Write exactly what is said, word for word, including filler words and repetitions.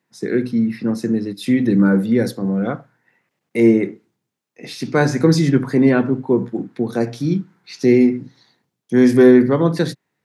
C'est eux qui finançaient mes études et ma vie à ce moment-là. Et je sais pas, c'est comme si je le prenais un peu pour, pour acquis. J'étais, je, je vais pas mentir,